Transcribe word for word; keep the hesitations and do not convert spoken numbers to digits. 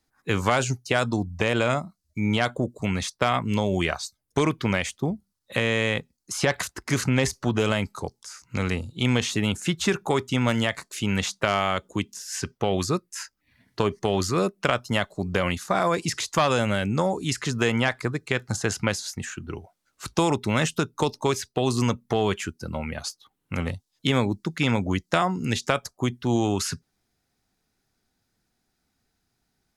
е важно тя да отделя няколко неща много ясно. Първото нещо е всякакъв такъв несподелен код. Нали? Имаш един фичър, който има някакви неща, които се ползват. Той ползва, трати няколко отделни файла, искаш това да е на едно, искаш да е някъде, където не се смесва с нищо друго. Второто нещо е код, който се ползва на повече от едно място. Нали? Има го тук, има го и там. Нещата, които се